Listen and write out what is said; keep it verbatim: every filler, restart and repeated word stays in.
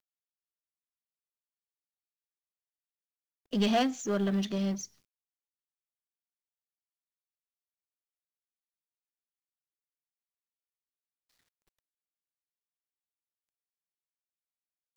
جاهز ولا مش جاهز؟